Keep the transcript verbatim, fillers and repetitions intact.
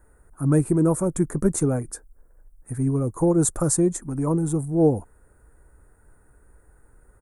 I make him an offer to capitulate, if he will accord us passage with the honours of war.